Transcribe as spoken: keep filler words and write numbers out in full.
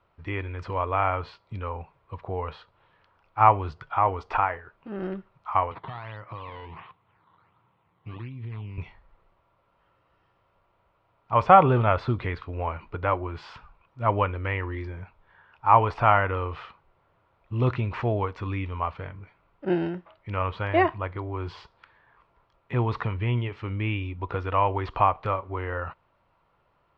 did and into our lives, you know, of course, I was I was tired. Mm. I was tired of leaving. I was tired of living out of a suitcase for one, but that was that wasn't the main reason. I was tired of looking forward to leaving my family. Mm. You know what I'm saying? Yeah. Like it was, it was convenient for me because it always popped up where